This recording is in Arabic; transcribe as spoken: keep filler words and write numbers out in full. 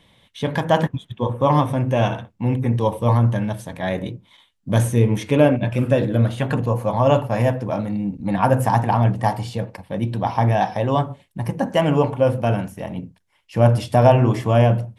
الشركة بتاعتك مش بتوفرها، فانت ممكن توفرها انت لنفسك عادي. بس المشكلة انك انت لما الشركة بتوفرها لك، فهي بتبقى من من عدد ساعات العمل بتاعت الشركة، فدي بتبقى حاجة حلوة انك انت بتعمل ورك لايف بالانس يعني. شوية بتشتغل وشوية